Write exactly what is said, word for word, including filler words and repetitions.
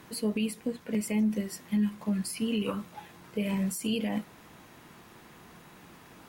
Los obispos presentes en los concilios de Ancira